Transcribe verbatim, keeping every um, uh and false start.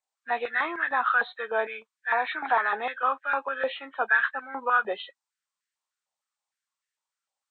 مگه نیومدن خواستگاری؟ براشون قلمه گاو بر گذاشتیم تا بختمون وا بشه.